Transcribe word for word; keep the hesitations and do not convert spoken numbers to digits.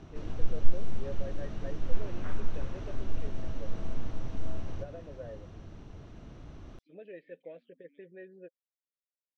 ये bye night flight करो, इसको चलने का तुम चेंज करो, ज़्यादा मज़ा आएगा। समझ रहे हो? इससे कॉस्ट इफेक्टिवनेस